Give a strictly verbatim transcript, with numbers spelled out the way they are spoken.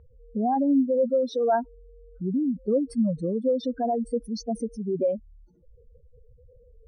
フェアレン醸造所は、古いドイツの醸造所から移設した設備で、